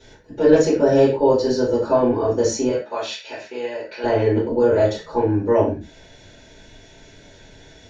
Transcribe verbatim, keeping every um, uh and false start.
The political headquarters of the Com of the Siah Posh Kafir clan were at Combrom.